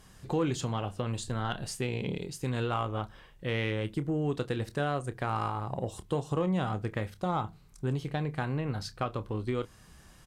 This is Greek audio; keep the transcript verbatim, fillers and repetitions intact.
κόλλησε ο μαραθώνιος στην, στη, στην Ελλάδα, ε, εκεί που τα τελευταία δεκαοκτώ χρόνια, δεκαεπτά δεν είχε κάνει κανένας κάτω από δύο